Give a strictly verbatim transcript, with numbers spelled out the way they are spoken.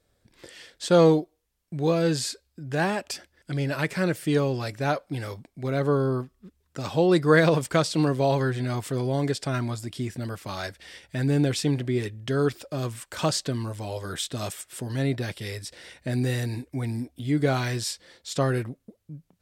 So was that, I mean, I kind of feel like that, you know, whatever the holy grail of custom revolvers, you know, for the longest time was the Keith number five. And then there seemed to be a dearth of custom revolver stuff for many decades. And then when you guys started